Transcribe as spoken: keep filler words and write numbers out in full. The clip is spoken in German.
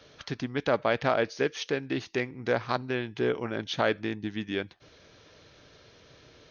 die Mitarbeiter als selbstständig denkende, handelnde und entscheidende Individuen.